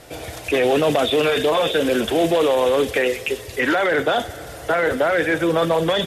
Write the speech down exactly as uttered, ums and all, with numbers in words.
que uno más uno es dos en el fútbol, o que, que es la verdad, la verdad, a veces uno no, no